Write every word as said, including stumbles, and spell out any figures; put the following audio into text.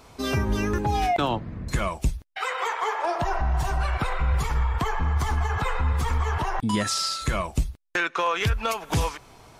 No. Go. Yes. Go. Tylko jedno w głowie.